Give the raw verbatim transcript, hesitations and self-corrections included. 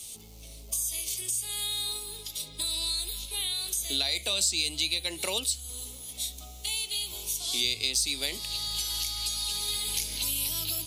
light और CNG के controls, ये एसी वेंट,